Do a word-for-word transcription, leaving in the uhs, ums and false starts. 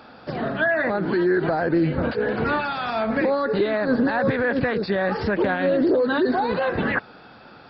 One for you, baby. Oh, yeah, happy birthday, Jess. Okay.